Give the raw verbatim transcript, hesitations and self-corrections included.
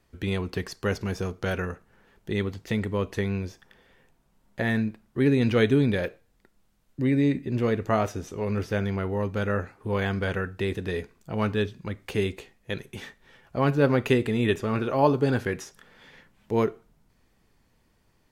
being able to express myself better, being able to think about things, and really enjoy doing that. Really enjoy the process of understanding my world better, who I am better day to day. I wanted my cake and I wanted to have my cake and eat it, so I wanted all the benefits. But